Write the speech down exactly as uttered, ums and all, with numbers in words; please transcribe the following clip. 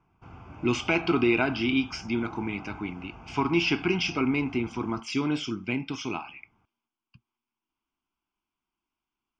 Lo spettro dei raggi X di una cometa, quindi, fornisce principalmente informazione sul vento solare.